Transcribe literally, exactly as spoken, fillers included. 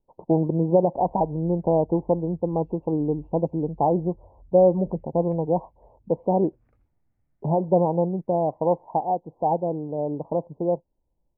تكون بالنسبة لك أسعد من إن أنت توصل إن أنت ما توصل للهدف اللي أنت عايزه، ده ممكن تعتبره نجاح. بس هل هل ده معناه إن أنت خلاص حققت السعادة اللي خلاص مش تقدر